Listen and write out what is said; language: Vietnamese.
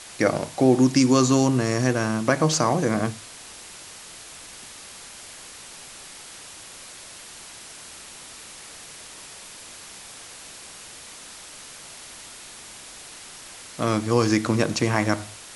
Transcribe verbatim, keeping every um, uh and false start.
kiểu Call of Duty Warzone này hay là Black Ops sáu chẳng hạn. Ờ cái hồi dịch công nhận chơi hay thật.